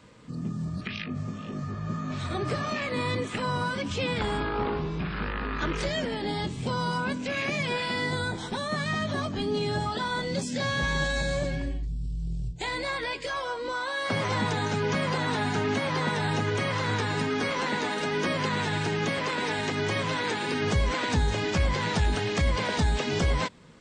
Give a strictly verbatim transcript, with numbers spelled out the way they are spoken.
I'm going in for the kill. I'm doing it for a thrill. Oh, I'm hoping you'll understand. And I let go of my hand.